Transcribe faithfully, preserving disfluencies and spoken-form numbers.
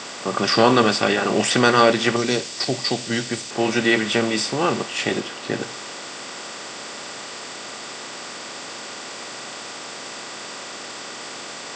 Bakın şu anda mesela yani Osimhen harici böyle çok çok büyük bir futbolcu diyebileceğim bir isim var mı şeyde Türkiye'de?